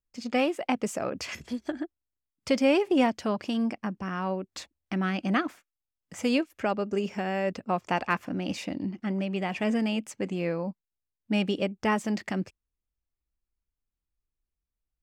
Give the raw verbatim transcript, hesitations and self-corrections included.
to today's episode. Today we are talking about, am I enough? So you've probably heard of that affirmation, and maybe that resonates with you. Maybe it doesn't completely.